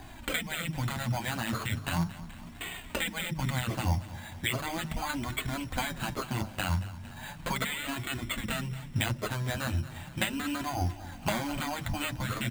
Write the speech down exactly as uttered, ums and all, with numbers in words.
피브이 보도를 보면 알 수 있다. 피브이 보도에서 위성을 통한 노출은 별 가치가 없다. 보도에 노출된 몇 장면은 맨눈으로 망원경을 통해 볼 수